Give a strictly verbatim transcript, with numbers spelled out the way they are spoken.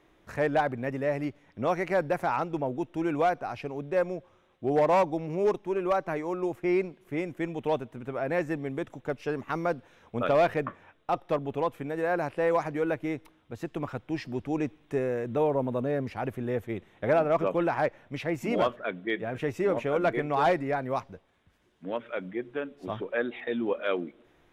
تخيل لاعب النادي الاهلي ان هو كده كده الدافع عنده موجود طول الوقت عشان قدامه ووراه جمهور طول الوقت هيقول له فين فين فين بطولات. انت بتبقى نازل من بيتكم كابتن شادي محمد وانت طيب. واخد اكتر بطولات في النادي الاهلي، هتلاقي واحد يقول لك ايه بس انتوا ما خدتوش بطوله الدوره الرمضانيه مش عارف اللي هي فين يا جدع، انا واخد كل حاجه. مش هيسيبك يعني مش هيسيبك مش هيقول لك انه عادي يعني واحده. موافقك جدا. وسؤال حلو قوي،